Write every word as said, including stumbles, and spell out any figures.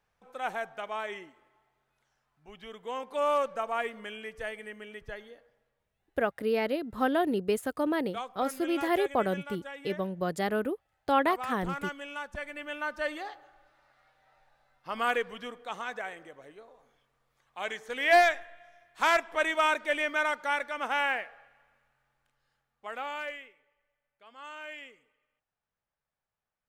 सूत्र है दवाई। बुजुर्गों को दवाई मिलनी चाहिए कि नहीं मिलनी चाहिए? प्रक्रियारे भल निवेशक माने असुविधारे पड़ती एवं बजाररू तड़ा खाती। मिलना चाहिए कि नहीं मिलना चाहिए? हमारे बुजुर्ग कहाँ जाएंगे भाइयों? और इसलिए हर परिवार के लिए मेरा कार्यक्रम है, पढ़ाई, कमाई,